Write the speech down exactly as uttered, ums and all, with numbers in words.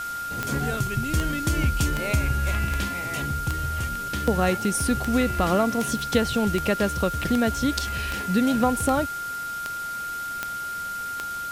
Bienvenue Dominique. Aura été secoué par l'intensification des catastrophes climatiques. deux mille vingt-cinq